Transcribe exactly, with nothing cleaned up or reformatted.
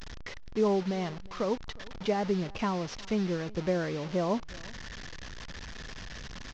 the old man croaked, jabbing a calloused finger at the burial hill.